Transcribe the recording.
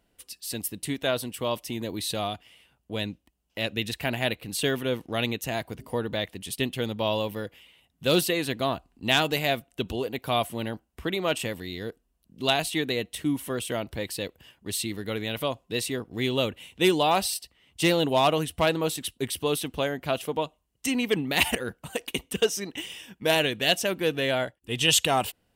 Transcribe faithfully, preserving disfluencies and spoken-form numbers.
since the two thousand twelve team that we saw when they just kind of had a conservative running attack with a quarterback that just didn't turn the ball over. Those days are gone. Now they have the Biletnikoff winner pretty much every year. Last year they had two first-round picks at receiver go to the N F L. This year, reload. They lost Jalen Waddle. He's probably the most ex- explosive player in college football. Didn't even matter. Like, it doesn't matter. That's how good they are. They just got